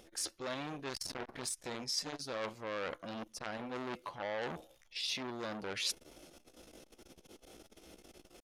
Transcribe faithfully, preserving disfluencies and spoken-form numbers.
explain the circumstances of our untimely call, she'll understand.